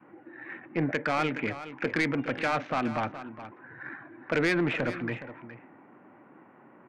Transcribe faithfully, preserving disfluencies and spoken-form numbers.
इंतकाल के तकरीबन पचास साल बाद परवेज मुशर्रफ ने